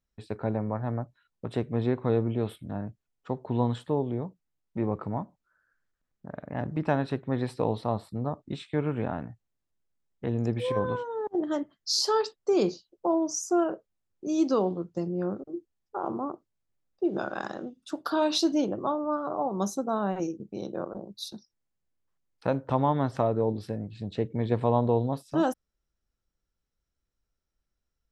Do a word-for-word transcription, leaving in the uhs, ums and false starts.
işte kalem var, hemen o çekmeceye koyabiliyorsun. Yani çok kullanışlı oluyor bir bakıma. Ee, Yani bir tane çekmecesi de olsa aslında iş görür yani. Elinde bir şey olur. Yani hani şart değil. Olsa iyi de olur demiyorum. Ama bilmiyorum yani. Çok karşı değilim ama olmasa daha iyi gibi geliyor benim için. Sen tamamen sade oldu senin için. Çekmece falan da olmazsa Ha,